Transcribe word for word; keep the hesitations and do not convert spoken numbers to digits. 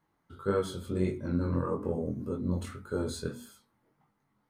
Recursively enumerable but not recursive.